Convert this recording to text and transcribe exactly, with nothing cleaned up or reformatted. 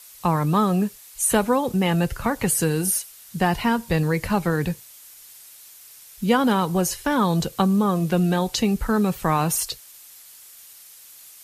are among several mammoth carcasses that have been recovered. Yana was found among the melting permafrost.